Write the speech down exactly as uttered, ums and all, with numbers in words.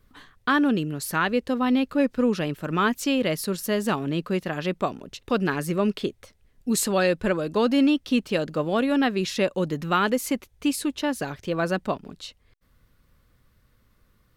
Anonimno savjetovanje koje pruža informacije i resurse za one koji traže pomoć, pod nazivom Kit. U svojoj prvoj godini Kit je odgovorio na više od dvadeset tisuća zahtjeva za pomoć.